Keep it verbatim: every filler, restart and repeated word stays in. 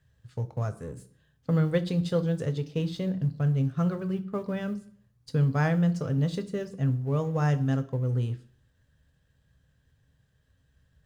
for causes, from enriching children's education and funding hunger relief programs to environmental initiatives and worldwide medical relief.